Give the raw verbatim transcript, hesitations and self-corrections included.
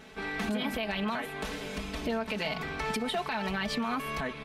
いちねん生がいます、はい、というわけで自己紹介お願いします。はい、